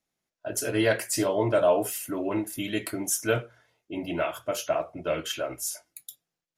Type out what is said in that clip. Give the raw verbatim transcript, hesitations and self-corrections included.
Als Reaktion darauf flohen viele Künstler in die Nachbarstaaten Deutschlands.